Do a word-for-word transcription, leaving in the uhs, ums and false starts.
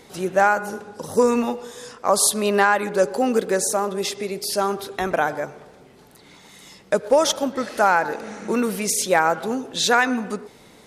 de idade rumo ao seminário da Congregação do Espírito Santo em Braga. Após completar o noviciado, Jaime